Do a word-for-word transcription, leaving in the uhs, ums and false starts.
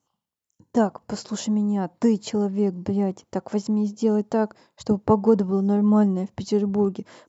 Так, послушай меня, ты человек, блядь, так возьми и сделай так, чтобы погода была нормальная в Петербурге.